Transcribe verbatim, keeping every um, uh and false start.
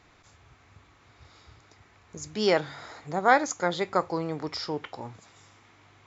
сбер давай расскажи какую нибудь шутку